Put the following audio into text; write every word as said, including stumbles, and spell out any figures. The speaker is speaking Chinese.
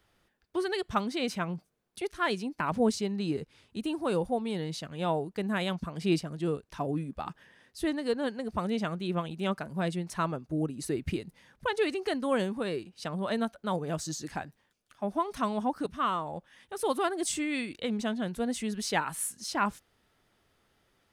不是那个螃蟹墙，就他已经打破先例了，一定会有后面人想要跟他一样螃蟹墙就逃狱吧。所以那个那那个螃蟹墙的地方一定要赶快去插满玻璃碎片，不然就一定更多人会想说，哎、欸，那那我们要试试看。好荒唐哦，好可怕哦！要是我坐在那个区域，哎、欸，你们想想，你坐在那区域是不是吓死？吓